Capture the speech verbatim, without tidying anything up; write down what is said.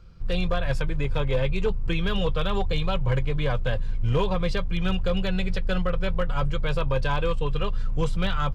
कई बार ऐसा भी देखा गया है कि जो प्रीमियम होता है ना वो कई बार बढ़ के भी आता है। लोग हमेशा प्रीमियम कम करने के चक्कर में पड़ते हैं, बट आप जो पैसा बचा रहे हो सोच रहे हो उसमें आप